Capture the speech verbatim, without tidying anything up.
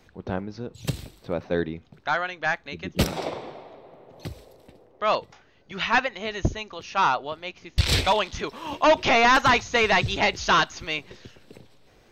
What time is it? It's about thirty. Guy running back naked. Bro, you haven't hit a single shot. What makes you think you're going to? Okay, as I say that, he headshots me.